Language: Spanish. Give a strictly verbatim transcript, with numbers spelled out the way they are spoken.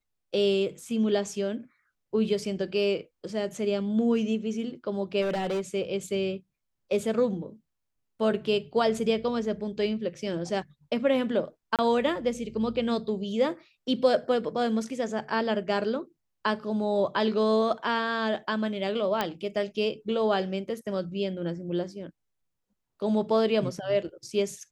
eh, simulación, uy, yo siento que, o sea, sería muy difícil como quebrar ese, ese, ese rumbo, porque ¿cuál sería como ese punto de inflexión? O sea, es por ejemplo, ahora decir como que no, tu vida, y po- po- podemos quizás a- alargarlo a como algo a, a manera global. ¿Qué tal que globalmente estemos viendo una simulación? ¿Cómo podríamos saberlo? Si es